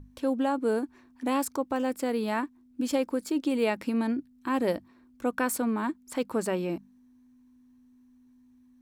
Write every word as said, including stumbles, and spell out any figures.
थेवब्लाबो राजगपालाचारिआ बिसायख'थि गेलेयाखैमोन आरो प्रकाशमआ सायख'जायो।